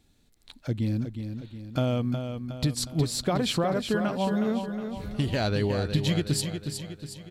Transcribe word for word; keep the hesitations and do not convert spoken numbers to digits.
Again, again, again. Um, um, did was Scottish Rite up there not long ago? Yeah, they were. Did you get to?